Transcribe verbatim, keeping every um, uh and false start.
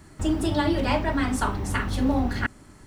จริงๆแล้วอยู่ได้ประมาณ สองถึงสาม ชั่วโมงค่ะ